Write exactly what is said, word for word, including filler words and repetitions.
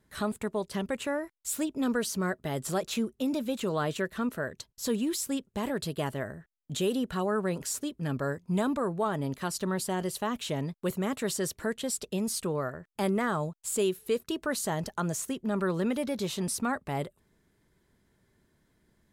Comfortable temperature? Sleep Number Smart Beds let you individualize your comfort so you sleep better together. J D Power ranks Sleep Number number one in customer satisfaction with mattresses purchased in-store. And now, save fifty percent on the Sleep Number Limited Edition Smart Bed